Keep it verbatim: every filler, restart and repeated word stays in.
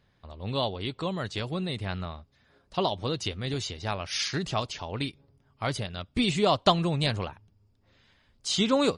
老龙哥，我一哥们儿结婚那天呢，他老婆的姐妹就写下了十条条例，而且呢必须要当众念出来。其中有